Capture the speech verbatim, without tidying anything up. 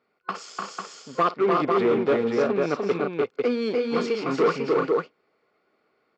ꯑꯁ ꯕꯥꯠꯔꯨꯝꯒꯤ ꯗ꯭ꯔꯦꯟꯗ ꯁꯝ ꯅꯞꯄꯦ ꯅꯞꯄꯦ ꯑꯩ ꯃꯁꯤ ꯁꯦꯡꯗꯣꯛꯑꯣ ꯁꯦꯡꯗꯣꯛꯑꯣ